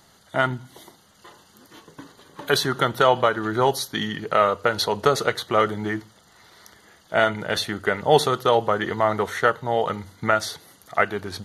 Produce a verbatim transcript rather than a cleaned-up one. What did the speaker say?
And as you can tell by the results, the uh, pencil does explode indeed. And as you can also tell by the amount of shrapnel and mess, I did this